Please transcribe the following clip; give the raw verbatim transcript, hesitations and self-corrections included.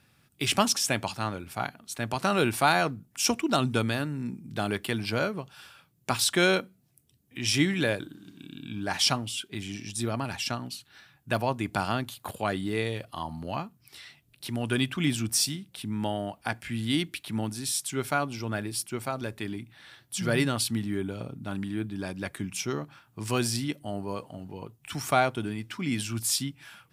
Et je pense que c'est important de le faire. C'est important de le faire, surtout dans le domaine dans lequel j'œuvre, parce que j'ai eu la, la chance, et je, je dis vraiment la chance, d'avoir des parents qui croyaient en moi, qui m'ont donné tous les outils, qui m'ont appuyé, puis qui m'ont dit, si tu veux faire du journalisme, si tu veux faire de la télé, tu veux mmh. aller dans ce milieu-là, dans le milieu de la, de la culture, vas-y, on va, on va tout faire, te donner tous les outils